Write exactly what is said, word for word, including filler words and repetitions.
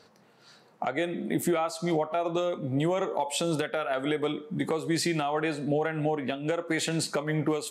Again, if you ask me what are the newer options that are available, because we see nowadays more and more younger patients coming to us